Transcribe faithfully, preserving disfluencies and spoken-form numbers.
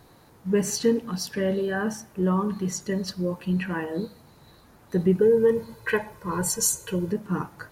Western Australia's long-distance walking trail, the Bibbulmun Trek passes through the park.